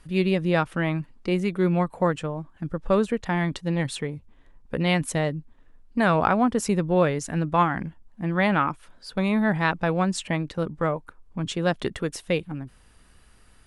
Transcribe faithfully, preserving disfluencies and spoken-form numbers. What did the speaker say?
Beauty of the offering, Daisy grew more cordial and proposed retiring to the nursery, but Nan said, "No, I want to see the boys and the barn," and ran off, swinging her hat by one string till it broke when she left it to its fate on the